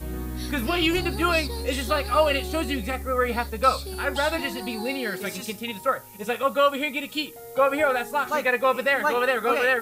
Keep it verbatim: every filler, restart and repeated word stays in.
Because what you end up doing is just like, oh, and it shows you exactly where you have to go. I'd rather just it be linear so I can continue the story. It's like, oh, go over here and get a key. Go over here, oh, that's locked. Like, you gotta go over there, like, go over there, go okay. over there.